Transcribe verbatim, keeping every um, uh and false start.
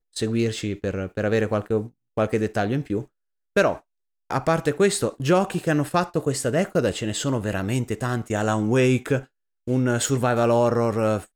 seguirci per, per avere qualche, qualche dettaglio in più. Però, a parte questo, giochi che hanno fatto questa decada ce ne sono veramente tanti. Alan Wake, un survival horror